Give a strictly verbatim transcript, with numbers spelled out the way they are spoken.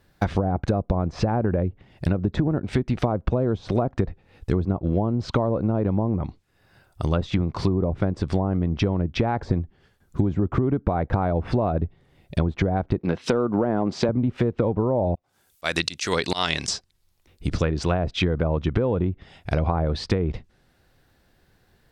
wrapped up on Saturday, and of the two hundred fifty-five players selected, there was not one Scarlet Knight among them, unless you include offensive lineman Jonah Jackson, who was recruited by Kyle Flood and was drafted in the third round, seventy-fifth overall, by the Detroit Lions. He played his last year of eligibility at Ohio State.